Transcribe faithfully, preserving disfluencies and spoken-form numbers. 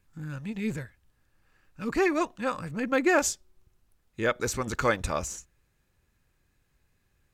Uh, me neither. Okay, well, yeah, I've made my guess. Yep, this one's a coin toss.